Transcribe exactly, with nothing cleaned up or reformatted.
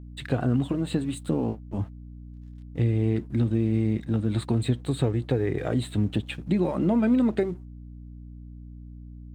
chica, a lo mejor no sé si has visto eh, lo de lo de los conciertos ahorita de ay, este muchacho. Digo, no, a mí no me caen